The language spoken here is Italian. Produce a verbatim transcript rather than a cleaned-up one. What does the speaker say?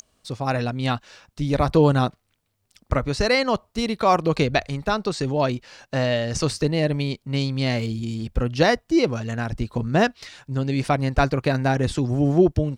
posso fare la mia tiratona proprio sereno. Ti ricordo che, beh, intanto se vuoi eh, sostenermi nei miei progetti e vuoi allenarti con me, non devi fare nient'altro che andare su w w w punto